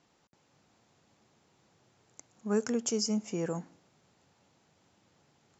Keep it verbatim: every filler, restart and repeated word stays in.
выключи земфиру